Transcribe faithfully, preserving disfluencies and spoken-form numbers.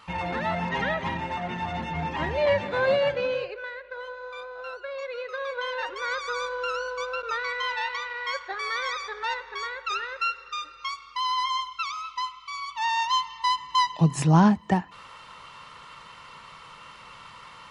Od zlata